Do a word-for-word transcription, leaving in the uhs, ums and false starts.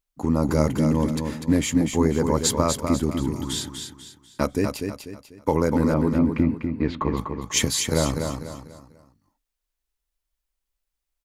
Kunagar Nord, než mu pojede vlak zpátky do Toulouse. A teď, pohledne na hodinky, je skoro šest ráno.